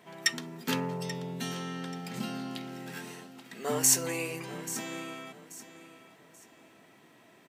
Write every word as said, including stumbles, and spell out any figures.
Marceline.